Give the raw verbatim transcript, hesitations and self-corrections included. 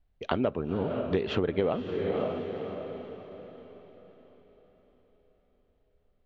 Anda, pues no. ¿De, sobre qué va?